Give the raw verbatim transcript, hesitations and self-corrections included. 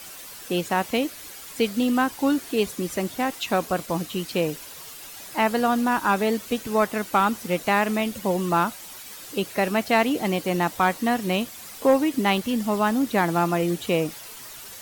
તે સાથે સિડનીમાં કુલ કેસની સંખ્યા છ પર પહોંચી છે. એવલોનમાં આવેલ પિટવોટર પામ્સ રિટાયરમેન્ટ હોમમાં એક કર્મચારી અને તેના પાર્ટનરને કોવિડ નાઇન્ટીન હોવાનું જાણવા મળ્યું છે.